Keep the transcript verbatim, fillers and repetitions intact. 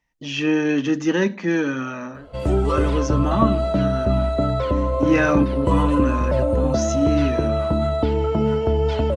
Je je dirais que, heu, malheureusement, heu, il y a un courant, heu, de pensée, heu